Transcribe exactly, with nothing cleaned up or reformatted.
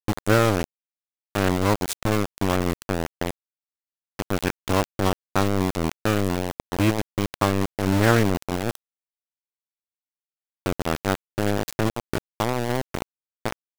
Verily, I am well disposed to my return, because it doth not silence and turn, and leaveth me time and merriment in it. Because I have been assembled with all over,